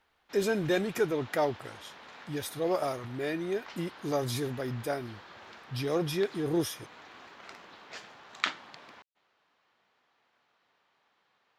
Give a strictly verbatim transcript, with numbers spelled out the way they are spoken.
És endèmica del Caucas i es troba a Armènia i l'Azerbaidjan, Geòrgia i Rússia.